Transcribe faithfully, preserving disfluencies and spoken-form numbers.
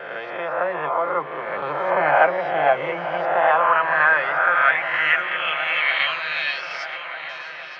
Es que está desde cuatro. Nosotros en la tarde se le había visto alguna moneda de estas, ¿vale?